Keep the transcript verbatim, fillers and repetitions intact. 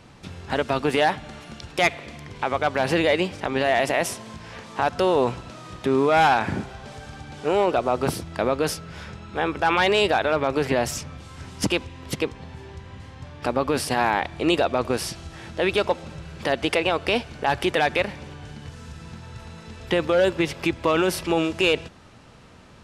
Harus bagus ya. Cek apakah berhasil gak ini sambil saya S S. Satu, dua. Uh, gak bagus, gak bagus. Main pertama ini gak terlalu bagus guys. Skip, skip. Gak bagus. Nah, ini gak bagus. Tapi cukup. Dan tiketnya oke. Lagi terakhir. Dan boleh bagi bonus mungkin.